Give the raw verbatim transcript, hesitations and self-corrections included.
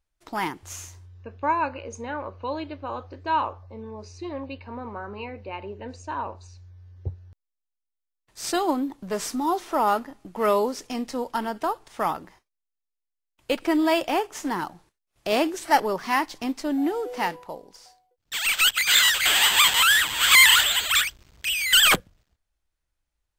Plants. The frog is now a fully developed adult and will soon become a mommy or daddy themselves. Soon, the small frog grows into an adult frog. It can lay eggs now, eggs that will hatch into new tadpoles.